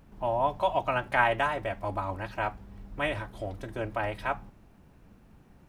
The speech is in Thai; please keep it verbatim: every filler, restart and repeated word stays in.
อ๋อก็ออกกำลังกายได้แบบเบาๆนะครับไม่หักโหมจนเกินไปครับ